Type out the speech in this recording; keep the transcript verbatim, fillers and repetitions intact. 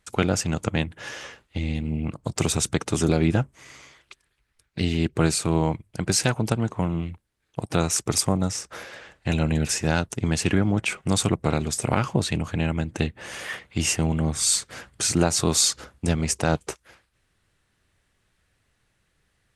escuela, sino también en otros aspectos de la vida. Y por eso empecé a juntarme con otras personas en la universidad y me sirvió mucho, no solo para los trabajos, sino generalmente hice unos pues, lazos de amistad